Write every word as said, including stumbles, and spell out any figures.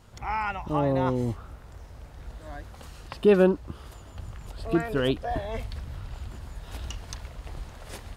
Ah, not high oh. enough. Right. It's given. Skid three.